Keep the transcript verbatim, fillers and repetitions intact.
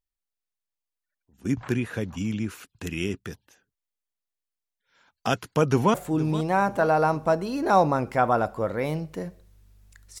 Вы приходили в трепет. От подвала... Fulminata la lampadina o mancava la corrente?